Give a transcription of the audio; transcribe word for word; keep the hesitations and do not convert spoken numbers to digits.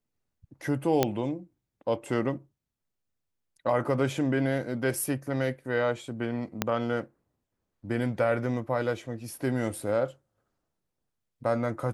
kötü oldun, atıyorum. Arkadaşım beni desteklemek veya işte benim benle benim derdimi paylaşmak istemiyorsa eğer benden